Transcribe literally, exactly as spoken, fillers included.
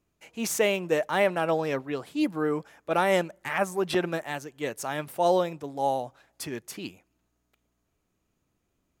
He's saying that I am not only a real Hebrew, but I am as legitimate as it gets. I am following the law to a T.